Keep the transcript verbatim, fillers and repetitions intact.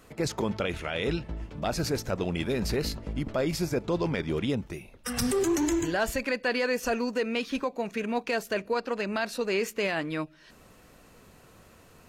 ataques contra Israel, bases estadounidenses y países de todo Medio Oriente. La Secretaría de Salud de México confirmó que hasta el cuatro de marzo de este año